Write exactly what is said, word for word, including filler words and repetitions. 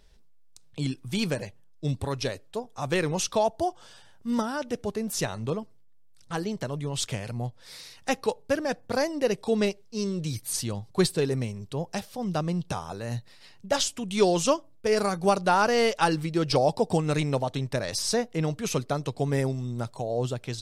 il vivere un progetto, avere uno scopo, ma depotenziandolo all'interno di uno schermo. Ecco, per me prendere come indizio questo elemento è fondamentale. Da studioso, per guardare al videogioco con rinnovato interesse e non più soltanto come una cosa che